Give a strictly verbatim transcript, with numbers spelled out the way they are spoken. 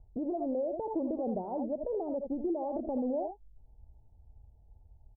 இவ்வளவு லேட்டா கொண்டு வந்தா எப்படி நாங்க ஸ்விக்கில ஆர்டர் பண்ணுவோம்?